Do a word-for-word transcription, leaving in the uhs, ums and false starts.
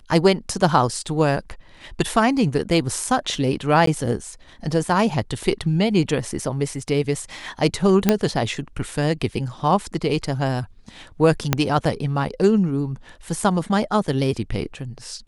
I went to the house to work, but finding that they were such late risers, and as I had to fit many dresses on Missus Davis, I told her that I should prefer giving half the day to her, working the other in my own room for some of my other lady patrons.